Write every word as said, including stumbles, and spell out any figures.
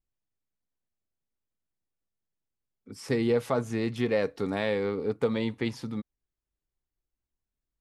Você ia fazer direto, né? Eu, eu também penso do